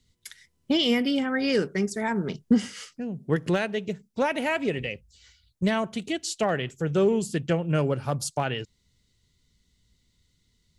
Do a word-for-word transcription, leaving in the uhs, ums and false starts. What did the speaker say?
Hey, Andy, how are you? Thanks for having me. We're glad to glad to have you today. Now, to get started, for those that don't know what HubSpot is,